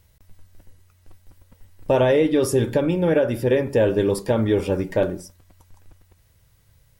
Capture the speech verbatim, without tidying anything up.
Para ellos el camino era diferente al de los cambios radicales.